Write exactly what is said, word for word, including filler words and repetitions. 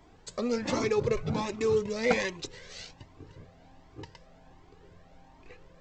I'm gonna try and open up the Mountain Dew with my hands.